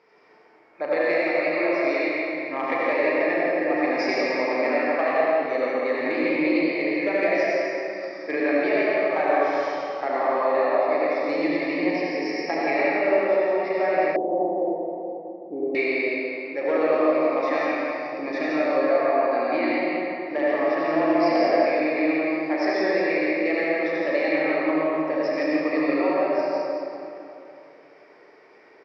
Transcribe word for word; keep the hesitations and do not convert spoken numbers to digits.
La pérdida de matrícula, si bien no afecta directamente al tema financiero como mañana de campaña y a los niños y niñas que tienen que cambiarse, pero también a los, a los apoderados y a los niños y niñas que se están quedando en las educaciones municipales. Eh, de acuerdo a la información que menciona el apoderado, como también la información no oficial a la que yo he tenido acceso, es de que efectivamente no se estarían en algunos establecimientos poniendo notas